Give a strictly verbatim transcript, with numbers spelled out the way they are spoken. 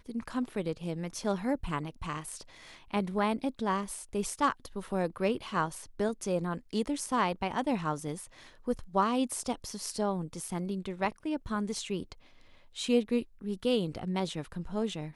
and comforted him until her panic passed, and when at last they stopped before a great house built in on either side by other houses, with wide steps of stone descending directly upon the street, she had re- regained a measure of composure.